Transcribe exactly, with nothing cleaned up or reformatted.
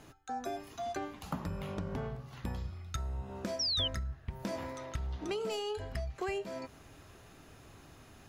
明明，呸！